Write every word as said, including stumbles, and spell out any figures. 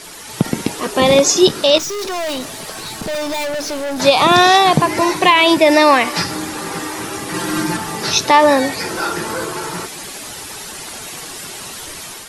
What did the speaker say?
Aparece esses dois. Pois aí vocês vão dizer, ah, é pra comprar ainda, não é? Instalando.